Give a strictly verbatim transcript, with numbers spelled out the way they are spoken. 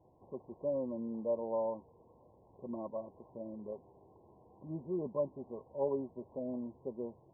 It's the same, and that'll all come out about the same, but usually the bunches are always the same figure.